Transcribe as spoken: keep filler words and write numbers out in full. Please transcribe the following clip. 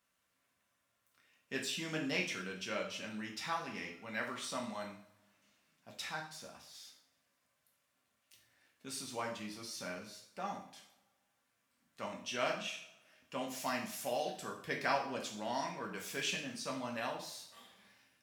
It's human nature to judge and retaliate whenever someone attacks us. This is why Jesus says, don't. Don't judge. Don't find fault or pick out what's wrong or deficient in someone else.